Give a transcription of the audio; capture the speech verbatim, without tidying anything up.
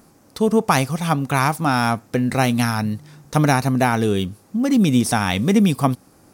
ทั่วๆไปเขาทำกราฟมาเป็นรายงานธรรมดาธรรมดาเลยไม่ได้มีดีไซน์ไม่ได้มีความ